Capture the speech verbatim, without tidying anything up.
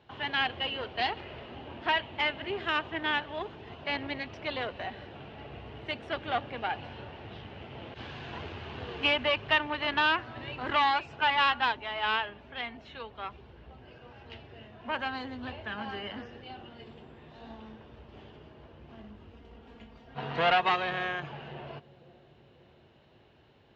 Half an hour का ही होता है, हर एवरी हाफ एन आवर वो टेन मिनट्स के लिए होता है, सिक्स ओ क्लॉक के बाद। ये देखकर मुझे ना रॉस का याद आ गया यार, फ्रेंड्स शो का, बहुत अमेजिंग लगता है मुझे ये। फिर अब आ गए हैं